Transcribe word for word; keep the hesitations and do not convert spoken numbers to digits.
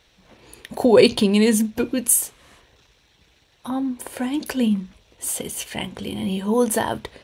quaking in his boots. "I'm Franklin," says Franklin, and he holds out